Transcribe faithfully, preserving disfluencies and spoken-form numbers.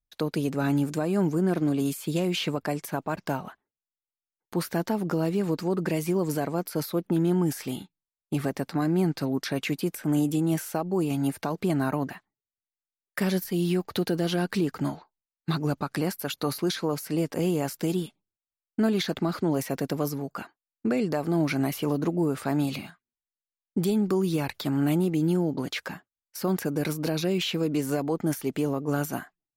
В тот едва они вдвоем вынырнули из сияющего кольца портала. Пустота в голове вот-вот грозила взорваться сотнями мыслей, и в этот момент лучше очутиться наедине с собой, а не в толпе народа. Кажется, ее кто-то даже окликнул. Могла поклясться, что слышала вслед «Эй, Астери», но лишь отмахнулась от этого звука. Белль давно уже носила другую фамилию. День был ярким, на небе не облачко. Солнце до раздражающего беззаботно слепило глаза.